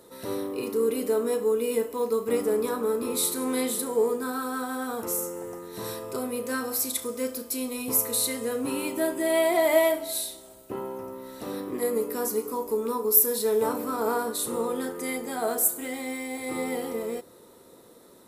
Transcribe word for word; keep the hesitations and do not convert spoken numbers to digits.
И дори да ме боли, е по-добре да няма нищо между нас. Той ми дава всичко, дето ти не искаше да ми дадеш. Не, не казвай колко много съжаляваш, моля те да спреш.